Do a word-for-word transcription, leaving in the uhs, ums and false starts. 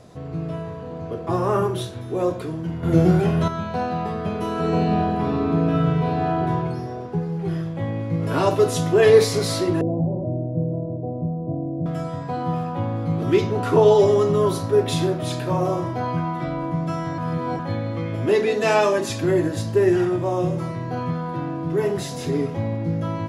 but arms welcome her. Albert's place has seen it. The meeting call when those big ships call. Maybe now its greatest day of all brings tea.